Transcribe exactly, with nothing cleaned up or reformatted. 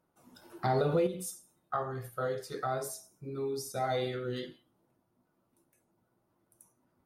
Alawites are referred to as Nusayri.